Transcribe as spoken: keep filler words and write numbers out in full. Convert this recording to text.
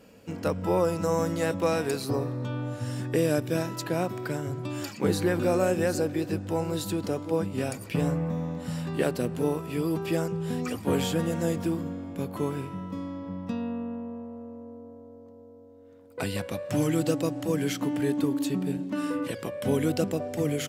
Тобой, но не повезло. И опять капкан. Мысли в голове забиты полностью тобой. Я пьян, я тобою пьян. Я больше не найду покой. А я по полю да по полюшку приду к тебе. Я по полю да по полюшку